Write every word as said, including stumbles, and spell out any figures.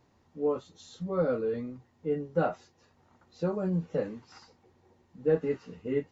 was swirling in dust so intense that it hid